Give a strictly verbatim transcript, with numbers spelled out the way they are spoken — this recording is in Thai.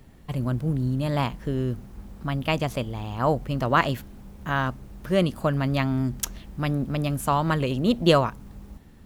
ถึงวันพรุ่งนี้เนี่ยแหละคือมันใกล้จะเสร็จแล้วเพียงแต่ว่าไอ้เพื่อนอีกคนมันยังมันมันยังซ้อมมันเหลืออีกนิดเดียวอ่ะ